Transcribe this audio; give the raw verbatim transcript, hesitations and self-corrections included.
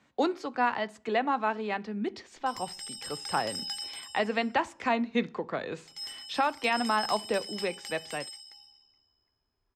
Und sogar als Glamour-Variante mit Swarovski-Kristallen. Also wenn das kein Hingucker ist. Schaut gerne mal auf der Uvex-Website